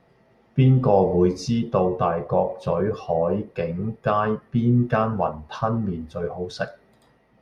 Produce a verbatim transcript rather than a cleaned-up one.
邊個會知道大角嘴海景街邊間雲吞麵最好食